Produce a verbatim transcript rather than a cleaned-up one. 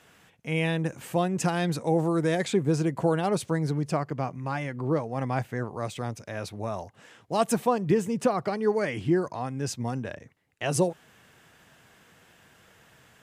and fun times over. They actually visited Coronado Springs, and we talk about Maya Grill, one of my favorite restaurants as well. Lots of fun Disney talk on your way here on this Monday. As always,